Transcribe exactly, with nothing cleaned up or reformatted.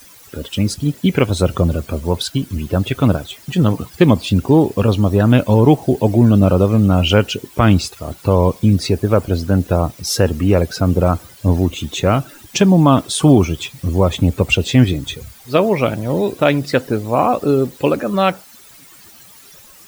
Perczyński i profesor Konrad Pawłowski. Witam Cię, Konradzie. Dzień dobry. W tym odcinku rozmawiamy o Ruchu Ogólnonarodowym na Rzecz Państwa. To inicjatywa prezydenta Serbii Aleksandra Vučića. Czemu ma służyć właśnie to przedsięwzięcie? W założeniu ta inicjatywa polega na